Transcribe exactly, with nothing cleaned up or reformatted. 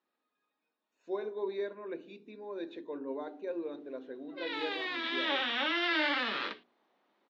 Fue el gobierno legítimo de Checoslovaquia durante la Segunda Guerra Mundial.